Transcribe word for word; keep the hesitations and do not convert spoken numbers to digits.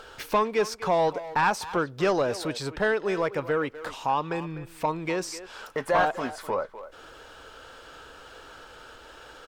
fungus called Aspergillus, which is apparently like a very common fungus. It's athlete's foot.